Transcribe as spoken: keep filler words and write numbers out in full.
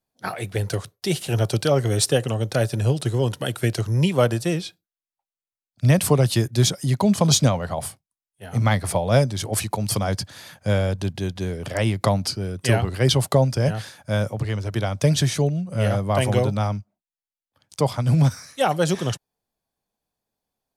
Nou, ik ben toch tig keer in dat hotel geweest. Sterker nog een tijd in Hulte gewoond. Maar ik weet toch niet waar dit is? Net voordat je... Dus je komt van de snelweg af. Ja. In mijn geval. Hè? Dus of je komt vanuit uh, de, de, de rijenkant, uh, Tilburg ja. Racehofkant. Hè? Ja. Uh, op een gegeven moment heb je daar een tankstation. Uh, ja, waarvan Tango. we de naam toch gaan noemen. Ja, wij zoeken nog...